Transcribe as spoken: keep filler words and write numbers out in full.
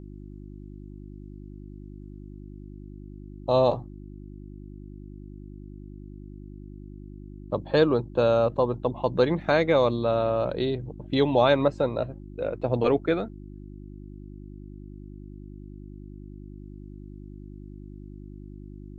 اه. طب حلو انت. طب انت محضرين حاجة ولا ايه؟ في يوم معين مثلا هت- تحضروه كده؟